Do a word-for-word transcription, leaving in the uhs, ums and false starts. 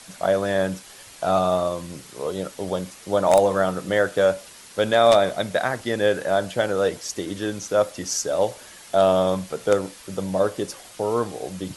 Thailand, um, you know, went went all around America. But now I, I'm back in it, and I'm trying to like stage it and stuff to sell. Um, but the the market's horrible because